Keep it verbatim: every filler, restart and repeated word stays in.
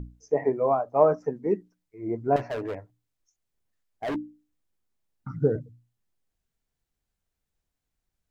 السحر اللي هو تقعد في البيت يجيب لها شغال.